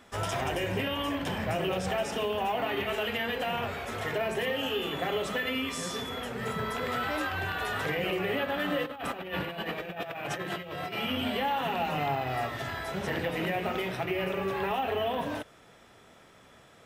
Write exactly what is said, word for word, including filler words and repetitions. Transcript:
Atención, Carlos Casco ahora llegando a línea de meta. Detrás de él, Carlos Peris. E inmediatamente detrás también llega de carrera para Sergio Villar. Sergio Villar también, Javier Navarro.